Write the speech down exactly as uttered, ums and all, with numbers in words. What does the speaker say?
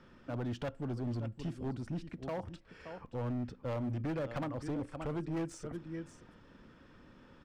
Aber die Stadt wurde so in so ein tiefrotes Licht getaucht. Und ähm, die Bilder kann man auch sehen auf Travel Deals.